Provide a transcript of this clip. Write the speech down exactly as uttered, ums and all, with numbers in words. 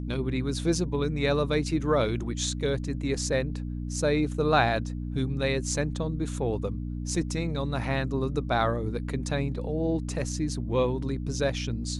Nobody was visible in the elevated road which skirted the ascent, save the lad whom they had sent on before them, sitting on the handle of the barrow that contained all Tessie's worldly possessions.